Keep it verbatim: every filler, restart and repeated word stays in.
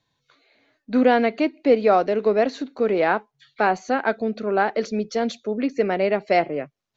Durant aquest període el govern sud-coreà passa a controlar els mitjans públics de manera fèrria.